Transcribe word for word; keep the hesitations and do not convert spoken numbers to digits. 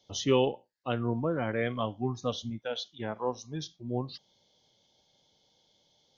A continuació enumerarem alguns dels mites i errors més comuns.